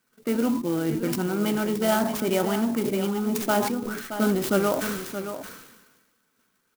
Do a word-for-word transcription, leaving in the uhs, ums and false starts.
este grupo de personas menores de edad, sería bueno que estén en un espacio donde solo, donde solo